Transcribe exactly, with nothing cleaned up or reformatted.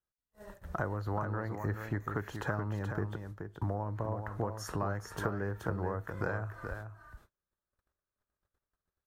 I was wondering if you could tell me a bit more about what's like to live and work there.